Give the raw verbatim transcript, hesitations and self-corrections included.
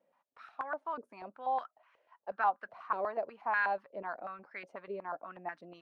powerful example about the power that we have in our own creativity and our own imagination